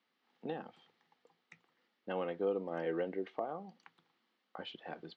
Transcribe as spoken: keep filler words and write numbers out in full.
nav. Now when I go to my rendered file, I should have this